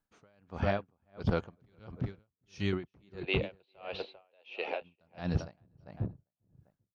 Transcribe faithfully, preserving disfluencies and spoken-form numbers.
friend for help with her computer. She repeatedly emphasized that she hadn't done anything.